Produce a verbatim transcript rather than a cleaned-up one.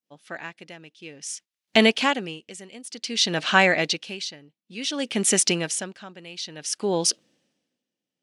for academic use. An academy is an institution of higher education, usually consisting of some combination of schools